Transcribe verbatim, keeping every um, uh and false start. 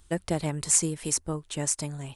looked at him to see if he spoke jestingly.